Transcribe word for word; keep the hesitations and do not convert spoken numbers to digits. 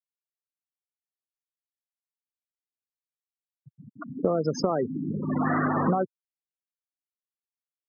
So as I say, no